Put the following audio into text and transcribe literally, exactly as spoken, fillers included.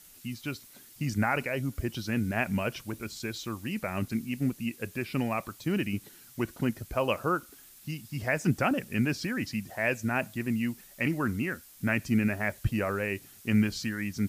He's just, he's not a guy who pitches in that much with assists or rebounds. And even with the additional opportunity with Clint Capella hurt, he, he hasn't done it in this series. He has not given you anywhere near nineteen and a half P R A in this series. And